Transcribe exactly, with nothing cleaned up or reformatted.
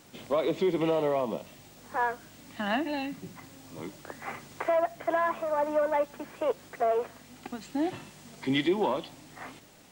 Right, you're through to Bananarama. Hello. Hello. Hello. Hello. Can, can I hear one of your latest hits, please? What's that? Can you do what?